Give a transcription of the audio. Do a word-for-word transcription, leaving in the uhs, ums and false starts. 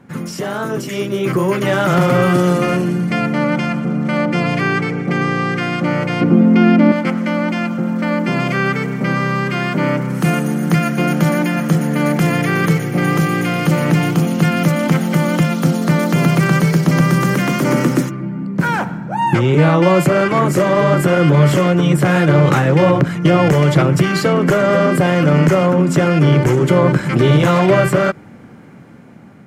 想起你姑娘。你要我怎么做，怎么说你才能爱我？要我唱几首歌才能够将你捕捉？你要我怎